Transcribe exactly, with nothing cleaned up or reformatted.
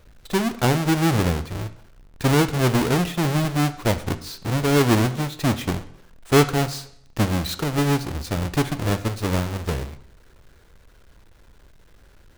two, and illuminating, denoting that the ancient Hebrew prophets, in their religious teaching, focus the discoveries and scientific methods of our day.